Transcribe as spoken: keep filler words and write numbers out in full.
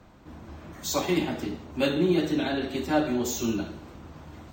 صحيحة مبنية على الكتاب والسنة.